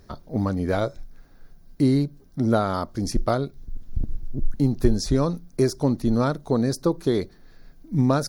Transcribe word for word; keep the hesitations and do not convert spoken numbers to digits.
humanidad y la principal intención es continuar con esto que más